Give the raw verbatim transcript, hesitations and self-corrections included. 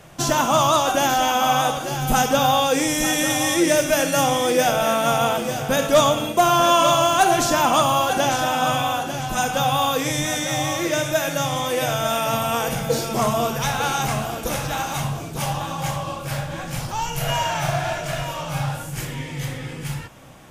شهادت فدایی ولایت به دنبال شهادت فدایی ولایت مادر تو جهان